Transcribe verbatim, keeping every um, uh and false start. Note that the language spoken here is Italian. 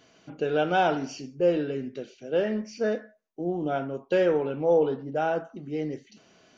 Durante l'analisi delle interferenze, una notevole mole di dati viene filtrata.